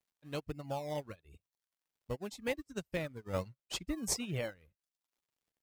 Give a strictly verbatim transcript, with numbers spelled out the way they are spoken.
and opened them all already. But when she made it to the family room, she didn't see Harry.